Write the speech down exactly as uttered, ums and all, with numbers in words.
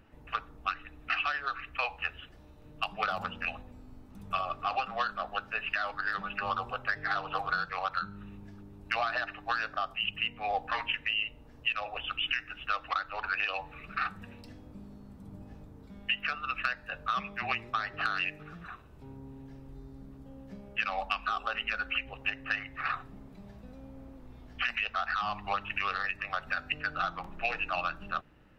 put my entire focus on what I was doing. Uh, I wasn't worried about what this guy over here was doing or what that guy was over there doing, or do I have to worry about these people approaching me, you know, with some stupid stuff when I go to the hill. Because of the fact that I'm doing my time, you know, I'm not letting other people dictate to me about how I'm going to do it or anything like that, because I've avoided all that stuff.